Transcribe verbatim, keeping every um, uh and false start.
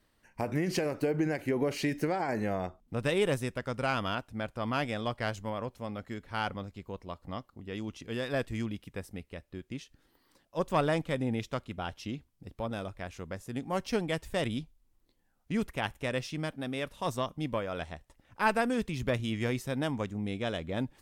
Hát nincsen a többinek jogosítványa? Na de érezzétek a drámát, mert a Mágen lakásban már ott vannak ők hárman, akik ott laknak. Ugye, Júcsi, ugye lehet, hogy Juli kitesz még kettőt is. Ott van Lenke néni és Taki bácsi, egy panellakásról beszélünk, majd csönget Feri, Jutkát keresi, mert nem ért haza, mi baja lehet. Ádám őt is behívja, hiszen nem vagyunk még elegen,